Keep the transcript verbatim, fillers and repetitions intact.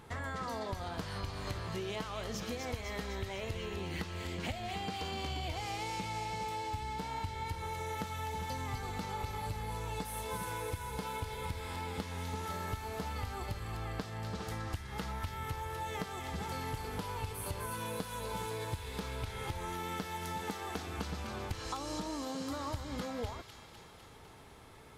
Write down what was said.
Now, the hour's getting late. Hey, all along the walk.